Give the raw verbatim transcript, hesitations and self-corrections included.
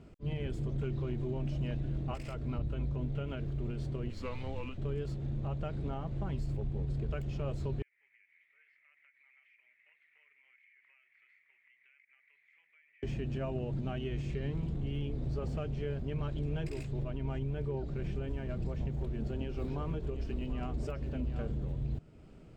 Nie jest to tylko i wyłącznie atak na ten kontener, który stoi za mną, ale to jest atak na państwo polskie. Tak trzeba sobie się działo na jesień i w zasadzie nie ma innego słowa, nie ma innego określenia jak właśnie powiedzenie, że mamy do czynienia z aktem terroru.